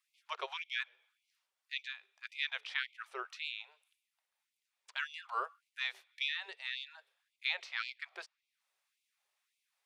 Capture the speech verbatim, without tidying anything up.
look a little bit into at the end of chapter thirteen. And remember, they've been in Antioch and